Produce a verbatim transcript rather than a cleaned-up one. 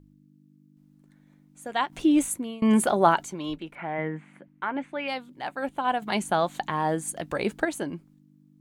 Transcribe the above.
So that piece means a lot to me because honestly, I've never thought of myself as a brave person.